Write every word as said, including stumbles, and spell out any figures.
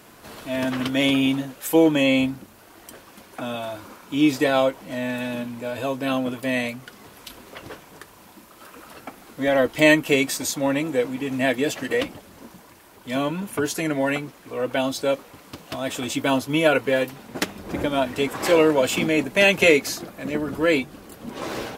and the main, full main, uh, eased out and uh, held down with a bang. We had our pancakes this morning that we didn't have yesterday. Yum. First thing in the morning, Laura bounced up. Well, actually, she bounced me out of bed to come out and take the tiller while she made the pancakes, and they were great.